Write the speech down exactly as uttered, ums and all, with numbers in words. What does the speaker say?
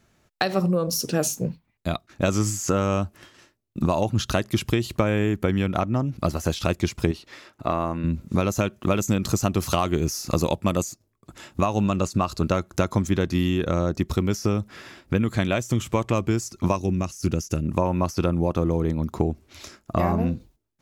Einfach nur, um es zu testen. Ja, also es ist, äh, war auch ein Streitgespräch bei, bei mir und Adnan. Also was heißt Streitgespräch? Ähm, weil das halt, weil das eine interessante Frage ist. Also ob man das, warum man das macht. Und da, da kommt wieder die, äh, die Prämisse, wenn du kein Leistungssportler bist, warum machst du das dann? Warum machst du dann Waterloading und Co.? Ja. Ähm,